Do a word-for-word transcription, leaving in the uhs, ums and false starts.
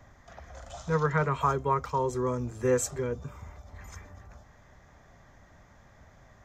Never had a high block hose run this good.